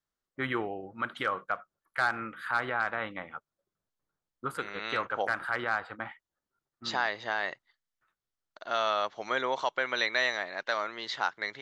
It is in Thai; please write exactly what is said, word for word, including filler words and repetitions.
อยู่ๆมันเกี่ยวกับการค้ายาได้ยังไงครับรู้สึอืกจะมเกี่ยวผมกับการค้ายาใช่ไหมอืมใช่ใช่เอ่อผมไม่รู้ว่าเขาเป็นมะเร็งได้ยังไงนะแต่มันมีฉากหนึ่งที่